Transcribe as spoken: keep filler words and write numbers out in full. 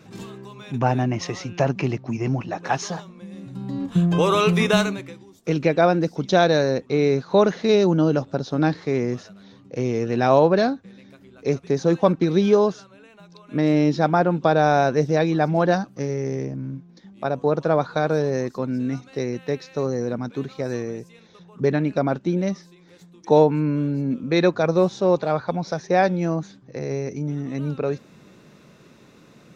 ¿Van a necesitar que le cuidemos la casa? Por olvidarme que... El que acaban de escuchar es eh, Jorge, uno de los personajes eh, de la obra. Este, soy Juan Pirríos. Me llamaron para desde Águila Mora eh, para poder trabajar eh, con este texto de dramaturgia de Verónica Martínez. Con Vero Cardoso trabajamos hace años eh, en improvisación.